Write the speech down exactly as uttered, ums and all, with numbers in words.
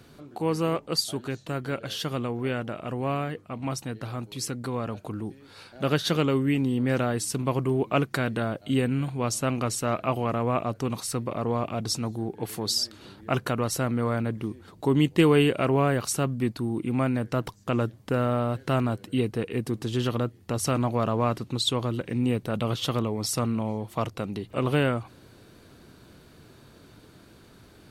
كوزا السوق تاجا الشغلة ويادا أرواي أماسنا تهان تيسا جوارن كلو دغ الشغلة ويني ميرا يسمبغدو الكادا ين وسانغسا أغواروا أتون خصب أروا أدسنغو أفوس الكادوا سامي ويندو كوميتي وي أروا يخصبتو إيمان تتقلت تانات إيتا إتو تججغلت تسان أغواروا تتنسوغل إنيتا دغ الشغلة ونسانو فارتاندي الغيا